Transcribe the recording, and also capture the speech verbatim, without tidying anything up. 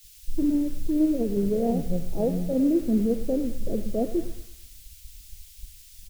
Zum Beispiel, also sehr aufwendig und wirtschaftlich als fertig.